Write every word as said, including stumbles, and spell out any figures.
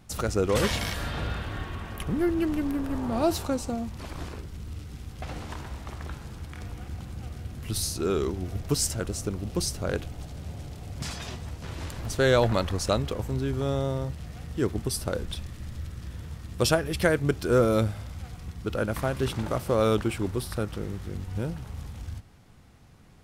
Aasfresser Deutsch. Aasfresser. Plus äh, Robustheit, was ist denn Robustheit? Das wäre ja auch mal interessant. Offensive. Hier, Robustheit. Wahrscheinlichkeit mit, äh, mit einer feindlichen Waffe äh, durch Robustheit. Äh, ne?